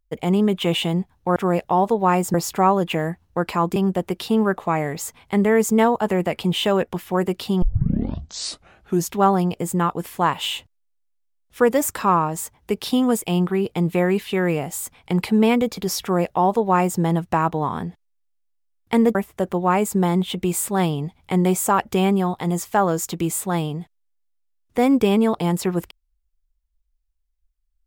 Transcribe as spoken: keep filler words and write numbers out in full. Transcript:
that any magician, or all the wise astrologer, or Chaldean that the king requires, and there is no other that can show it before the king, whose dwelling is not with flesh. For this cause, the king was angry and very furious, and commanded to destroy all the wise men of Babylon. And the earth that the wise men should be slain, and they sought Daniel and his fellows to be slain. Then Daniel answered with